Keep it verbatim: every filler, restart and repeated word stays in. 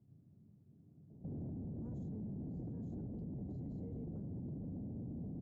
машины страшилки все серии подряд